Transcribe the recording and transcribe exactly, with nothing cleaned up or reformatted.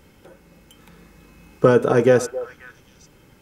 But I guess